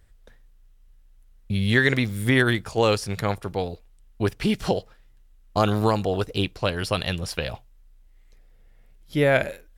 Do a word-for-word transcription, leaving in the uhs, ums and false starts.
you're going to be very close and comfortable with people on Rumble with eight players on Endless Vale. Yeah,